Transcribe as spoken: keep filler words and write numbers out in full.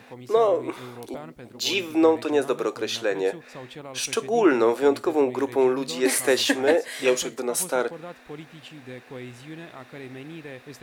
no, dziwną to nie jest dobre określenie. Szczególną, wyjątkową grupą ludzi jesteśmy, ja już jakby na start